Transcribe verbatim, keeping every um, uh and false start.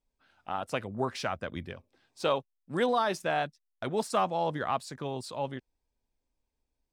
Uh, it's like a workshop that we do. So realize that I will solve all of your obstacles, all of your